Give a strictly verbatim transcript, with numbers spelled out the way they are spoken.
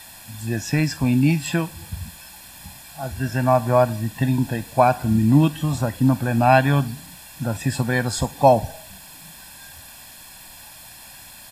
dezesseis, com início às dezenove horas e trinta e quatro minutos, aqui no plenário Darcy Sobreira Sokol.